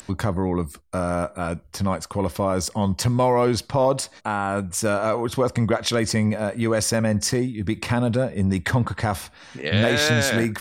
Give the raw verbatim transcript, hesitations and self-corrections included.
We'll cover all of uh, uh, tonight's qualifiers on tomorrow's pod. And uh, it's worth congratulating uh, U S M N T, who beat Canada in the CONCACAF yeah. Nations League